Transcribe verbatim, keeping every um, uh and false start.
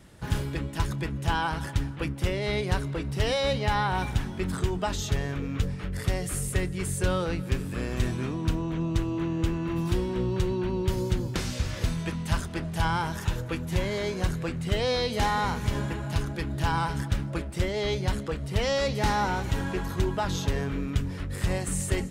בטח בטח בויתח בויתח בטחו בשם חסד יסוי ובנו בטח בטח בויתח בויתח בטח בטח בויתח בויתח בטחו בשם חסד